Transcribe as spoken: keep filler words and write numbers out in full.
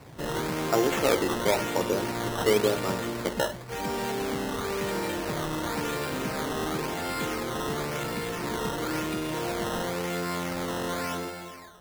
I will try this one for them to further my support.